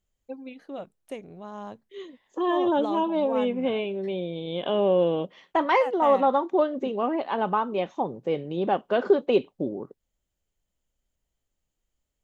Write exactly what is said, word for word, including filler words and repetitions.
เอ็มวีคือแบบเจ๋งมากใช่เราแบบร้องทั้งเราชอบเอ็มวีเพลวันอ่ะงนี้เออแต่ไม่เราแต่แต่เราต้องพูดจริงๆว่าเพลงอัลบั้มเนี้ยของเจนนี่แบบก็คือติดหู